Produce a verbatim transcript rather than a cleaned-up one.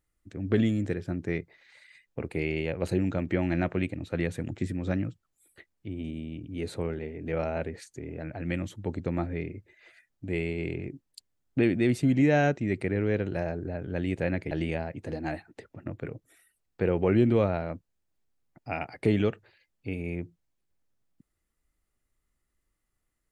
un pelín interesante porque va a salir un campeón en el Napoli que no salía hace muchísimos años y, y eso le, le va a dar este, al, al menos un poquito más de, de, de, de visibilidad y de querer ver la, la, la liga italiana que la liga italiana de antes. Pues, ¿no? Pero, pero volviendo a, a, a Keylor, eh,